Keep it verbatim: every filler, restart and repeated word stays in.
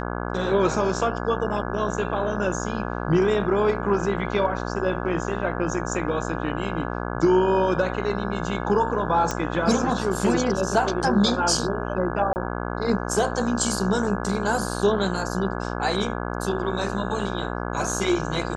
Eu só, só te contando rapidão, você falando assim, me lembrou, inclusive, que eu acho que você deve conhecer, já que eu sei que você gosta de anime, do, daquele anime de Kuroko no Basket. Já Mano, assistiu? Foi exatamente... Exatamente isso, mano, entrei na zona, na zona. Aí sobrou mais uma bolinha, a seis, né, que